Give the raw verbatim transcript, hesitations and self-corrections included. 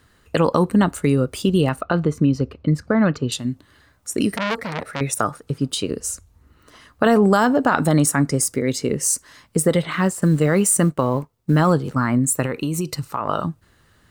It'll open up for you a P D F of this music in square notation so that you can look at it for yourself if you choose. What I love about Veni Sancte Spiritus is that it has some very simple melody lines that are easy to follow.